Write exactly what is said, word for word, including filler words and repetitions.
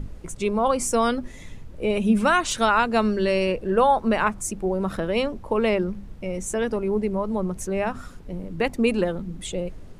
ג'ים מוריסון היווה השראה גם ללא מעט סיפורים אחרים, כולל סרט הוליוודי מאוד מאוד מצליח, בית מידלר, ש...